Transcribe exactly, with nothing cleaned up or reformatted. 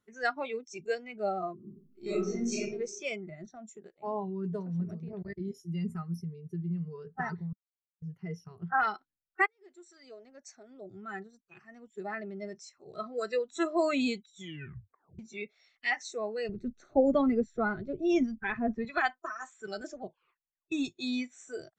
然后有几根那个有几个那个线连上去的那个。哦，我懂我懂，但我也一时间想不起名字，毕竟我打工真是太少了。啊，他那个就是有那个成龙嘛，就是打他那个嘴巴里面那个球，然后我就最后一局一局 actual wave 就抽到那个栓了，就一直打他嘴，就把他打死了。那是我第一次